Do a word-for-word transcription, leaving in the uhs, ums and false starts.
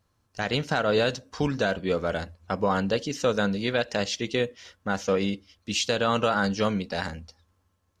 در این فرآیند پول در بیاورند و با اندکی سازندگی و تشریک مساعی بیشتر آن را انجام میدهند.